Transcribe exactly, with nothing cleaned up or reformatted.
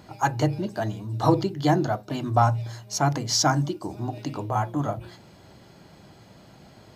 आध्यात्मिक अनि भौतिक ज्ञान र प्रेमवाद साथै शान्तिको मुक्तिको बाटो र